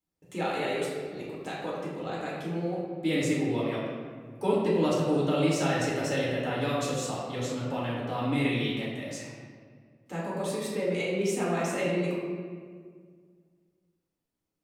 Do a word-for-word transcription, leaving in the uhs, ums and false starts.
Ja, ja just niin tämä konttipula ja kaikki muu. Pieni sivuhuomio. Konttipulasta puhutaan lisää ja sitä selitetään jaksossa, jossa me paneudutaan meriliikenteeseen. Tämä koko systeemi ei missään vaiheessa ei niin